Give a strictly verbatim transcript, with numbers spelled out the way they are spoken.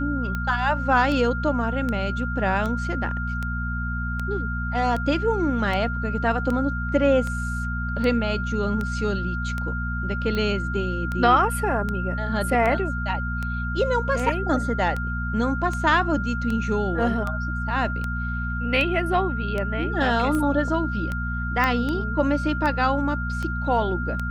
Hum. Lá vai eu tomar remédio pra ansiedade. Hum. Uh, teve uma época que eu tava tomando três remédios ansiolíticos. Daqueles de... de Nossa, amiga. Uh, sério? Ansiedade. E não passava Eita. ansiedade. Não passava o dito enjoo, uhum. não, você sabe? Nem resolvia, né? Não, não resolvia. Daí, hum. comecei a pagar uma psicóloga.